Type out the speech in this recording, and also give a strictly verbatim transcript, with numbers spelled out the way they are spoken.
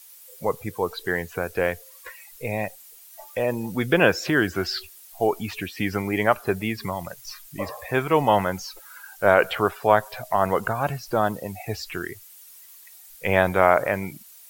what people experienced that day. And, and we've been in a series this whole Easter season leading up to these moments, these pivotal moments uh, to reflect on what God has done in history. And uh, and